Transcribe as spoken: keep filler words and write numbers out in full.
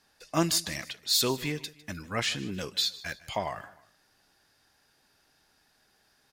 unstamped Soviet and Russian notes at par.